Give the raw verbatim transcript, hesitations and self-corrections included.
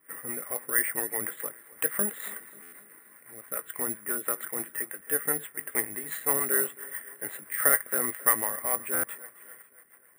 On the operation, we're going to select difference. What that's going to do is that's going to take the difference between these cylinders and subtract them from our object.